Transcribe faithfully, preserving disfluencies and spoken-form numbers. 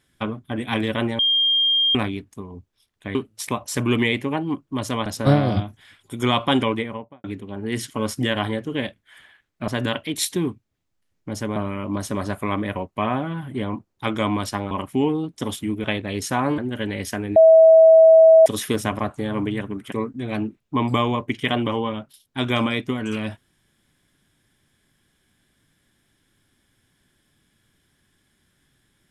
apa, ada aliran yang lah gitu. Kayak setelah- sebelumnya itu kan masa-masa Hmm. kegelapan kalau di Eropa gitu kan. Jadi kalau sejarahnya tuh kayak masa Dark Age tuh, masa masa-masa kelam Eropa yang agama sangat powerful, terus juga Renaissance, Renaissance ini terus filsafatnya memikir dengan membawa pikiran bahwa agama itu adalah